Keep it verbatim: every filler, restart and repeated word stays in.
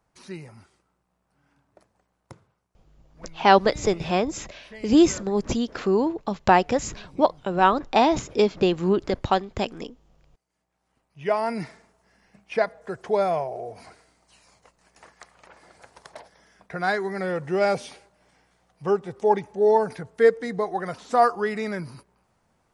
Helmets in hands, this motley crew of bikers walk around as if they ruled the Polytechnic. John chapter twelve. Tonight we're going to address verses forty-four to fifty, but we're going to start reading in